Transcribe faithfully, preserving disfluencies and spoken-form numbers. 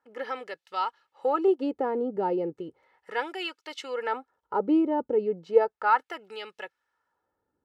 गृहं गत्वा होलीगीतानि गायन्ति। रङ्गयुक्तचूर्णम् अबीर प्रयुज्य कार्तज्ञ्यं प्र